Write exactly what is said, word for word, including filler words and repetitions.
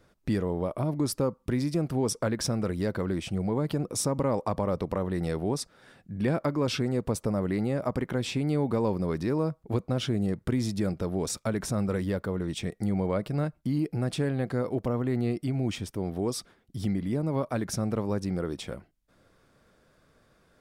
первого августа президент ВОЗ Александр Яковлевич Неумывакин собрал аппарат управления ВОЗ для оглашения постановления о прекращении уголовного дела в отношении президента ВОЗ Александра Яковлевича Неумывакина и начальника управления имуществом ВОЗ Емельянова Александра Владимировича.